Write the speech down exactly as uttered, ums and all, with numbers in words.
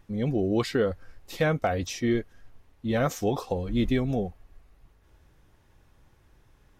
名古屋市天白区盐府口一丁目。